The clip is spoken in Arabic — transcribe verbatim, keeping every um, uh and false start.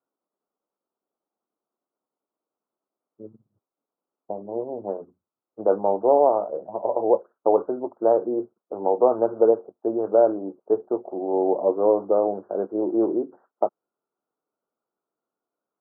إمم، تمام. ده الموضوع ه هو هو الفيسبوك تلاقي إيه، الموضوع الناس بدأت تتجه بقى للتيك توك وأزار ده ومش عارف إيه وإيه وإيه.